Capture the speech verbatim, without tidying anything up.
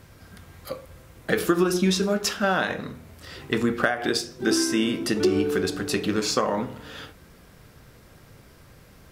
a frivolous use of our time if we practice the C to D for this particular song.